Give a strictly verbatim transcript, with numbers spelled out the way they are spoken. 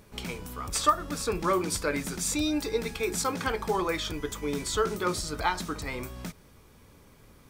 came from. Started with some rodent studies that seemed to indicate some kind of correlation between certain doses of aspartame